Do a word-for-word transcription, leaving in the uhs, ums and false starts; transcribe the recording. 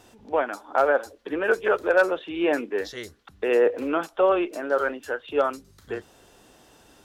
Bueno, a ver, primero quiero aclarar lo siguiente. Sí. Eh, no estoy en la organización de